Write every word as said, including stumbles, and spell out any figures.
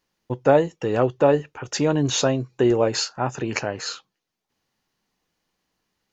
Blodau, deuawdau, partïon unsain, deulais a thri llais.